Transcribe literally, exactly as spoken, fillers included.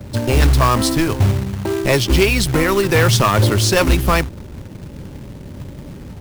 and Tom's too, as Jay's Barely There socks are seventy-five